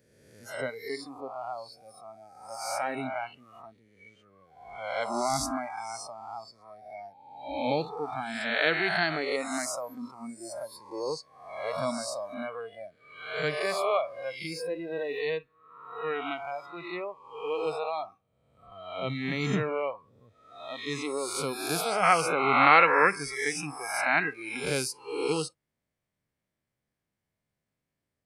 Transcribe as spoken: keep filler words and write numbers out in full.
It's better. Fixing flip a house that's on a that's siding back in the front of your Israel. I've lost my ass on houses like that multiple times, and every time I get myself into one of these types of deals, I tell myself, never again. But guess what? The case study that I did for my passport deal, what was it on? A major road. A busy road. So this was a house that would not have worked as a fixing flip standardly because it was